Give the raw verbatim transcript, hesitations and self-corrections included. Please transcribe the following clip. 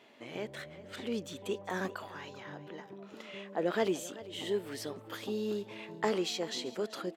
Être fluidité incroyable. Alors allez-y, je vous en prie, allez chercher votre